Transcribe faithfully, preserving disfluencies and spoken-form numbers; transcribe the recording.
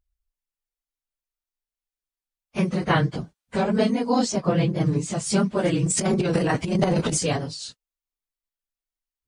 Entretanto, Carmen negocia con la indemnización por el incendio de la tienda de preciados.